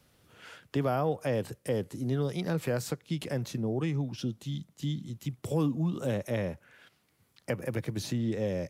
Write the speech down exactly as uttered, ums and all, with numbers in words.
det var jo, at, at i nitten enoghalvfjerds, så gik Antinote i huset, de, de, de brød ud af, af, af, hvad kan man sige, af,